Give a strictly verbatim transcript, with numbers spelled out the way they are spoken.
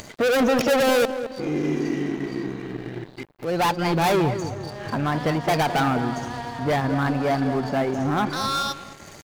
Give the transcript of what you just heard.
कोई बात नहीं भाई, हनुमान चालीसा गाता हूँ अभी। जय हनुमान ज्ञान गुण साई। हाँ